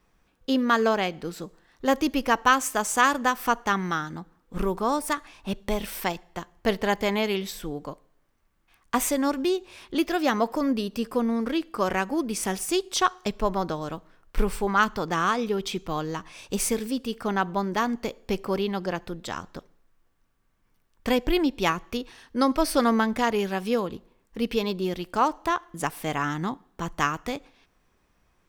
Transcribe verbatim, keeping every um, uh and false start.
In Malloreddusu, la tipica pasta sarda fatta a mano, rugosa e perfetta per trattenere il sugo. A Senorbi li troviamo conditi con un ricco ragù di salsiccia e pomodoro, profumato da aglio e cipolla e serviti con abbondante pecorino grattugiato. Tra i primi piatti non possono mancare i ravioli, ripieni di ricotta, zafferano, patate